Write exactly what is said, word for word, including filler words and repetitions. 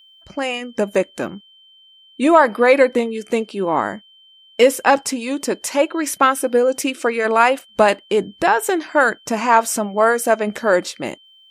playing the victim. You are greater than you think you are. It's up to you to take responsibility for your life, but it doesn't hurt to have some words of encouragement.